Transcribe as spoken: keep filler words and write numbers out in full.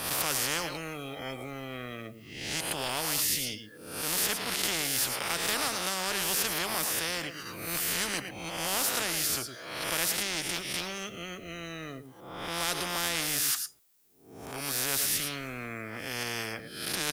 de fazer algum, algum ritual em si. Eu não sei por que isso. Até na, na hora de você ver uma série, um filme, mostra isso. Parece que tem, tem um, um, um lado mais, vamos dizer assim, é,